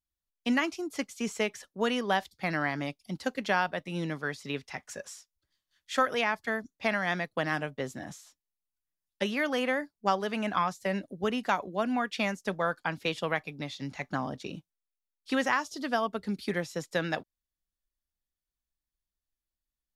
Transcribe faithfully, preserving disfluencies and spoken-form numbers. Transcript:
In nineteen sixty-six, Woody left Panoramic and took a job at the University of Texas. Shortly after, Panoramic went out of business. A year later, while living in Austin, Woody got one more chance to work on facial recognition technology. He was asked to develop a computer system that